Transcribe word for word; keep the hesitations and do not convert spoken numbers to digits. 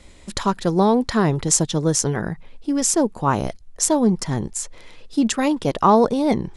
I've talked a long time to such a listener. He was so quiet, so intense. He drank it all in.